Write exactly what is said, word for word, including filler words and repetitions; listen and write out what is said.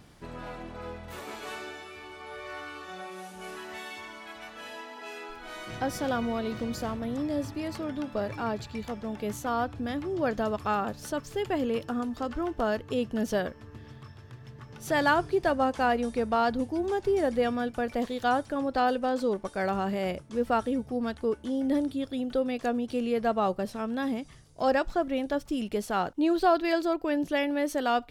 अस्सलामुअलैकुम सामीन, S B S Urdu पर आज की खबरों के साथ मैं हूँ वर्दा वक़ार। सबसे पहले अहम खबरों पर एक नज़र। सैलाब की तबाहकारियों के बाद हुकूमती रद्द-ए-अमल पर तहकीकात का मुतालबा जोर पकड़ रहा है। वफाकी हुकूमत को ईंधन की कीमतों में कमी के लिए दबाव का सामना है। और अब खबरें तफसील के साथ। न्यू साउथ वेल्स और क्वींसलैंड में सैलाब